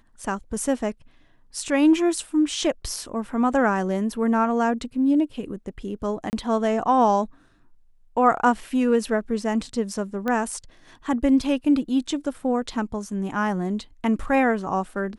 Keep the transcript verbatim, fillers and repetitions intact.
South Pacific, strangers from ships or from other islands were not allowed to communicate with the people until they all, or a few as representatives of the rest, had been taken to each of the four temples in the island, and prayers offered